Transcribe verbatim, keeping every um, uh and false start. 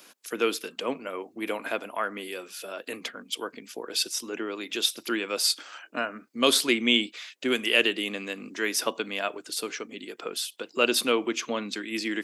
for those that don't know, we don't have an army of uh, interns working for us. It's literally just the three of us, um, mostly me doing the editing, and then Dre's helping me out with the social media posts. But let us know which ones are easier to